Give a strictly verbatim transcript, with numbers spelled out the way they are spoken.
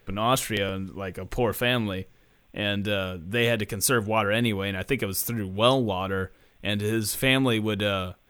in Austria, like a poor family, and uh, they had to conserve water anyway, and I think it was through well water, and his family would uh,